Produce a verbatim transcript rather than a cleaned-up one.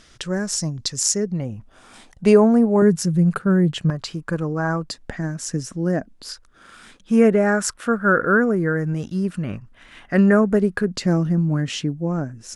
addressing to Sydney, the only words of encouragement he could allow to pass his lips. He had asked for her earlier in the evening, and nobody could tell him where she was.